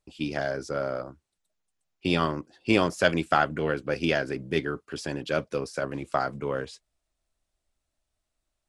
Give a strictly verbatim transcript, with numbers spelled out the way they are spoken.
he has uh he owns he owns seventy-five doors, but he has a bigger percentage of those seventy-five doors.